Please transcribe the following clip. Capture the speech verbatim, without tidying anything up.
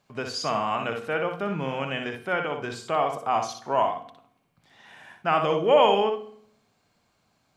the sun, a third of the moon, and a third of the stars are struck. Now the world